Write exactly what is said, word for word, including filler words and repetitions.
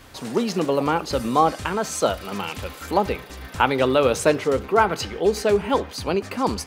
reasonable amounts of mud and a certain amount of flooding. Having a lower centre of gravity also helps when it comes